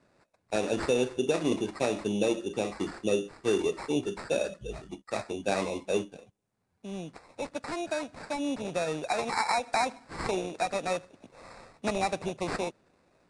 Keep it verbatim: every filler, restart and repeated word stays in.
Um, and so if the government is trying to make the justice flow through, it seems absurd that it's cracking down on paper. Mm. It becomes very trendy though. I mean, I, I, I see, I don't know if many other people see it